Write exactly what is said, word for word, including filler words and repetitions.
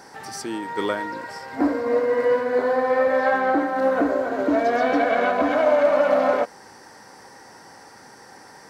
To see the lens.